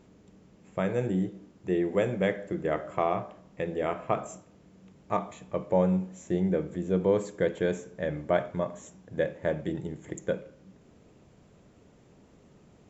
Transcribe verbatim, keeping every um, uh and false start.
finally they went back to their car and their hearts ached upon seeing the visible scratches and bite marks that had been inflicted